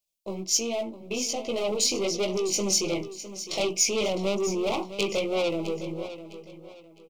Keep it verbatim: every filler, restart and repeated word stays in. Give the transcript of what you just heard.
Ontzian, bi zati nagusi desberdintzen ziren, jaitsiera modulua eta igoera modulua.